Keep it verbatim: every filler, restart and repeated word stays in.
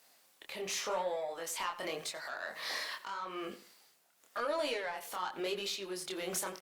control this happening to her. Um, earlier I thought maybe she was doing something